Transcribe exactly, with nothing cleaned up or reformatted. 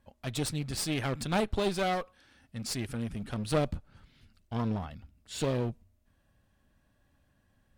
I just need to see how tonight plays out and see if anything comes up online. So